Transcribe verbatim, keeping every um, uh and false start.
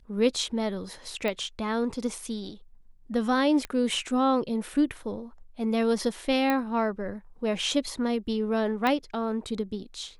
Rich meadows stretched down to the sea. The vines grew strong and fruitful, and there was a fair harbor where ships might be run right on to the beach.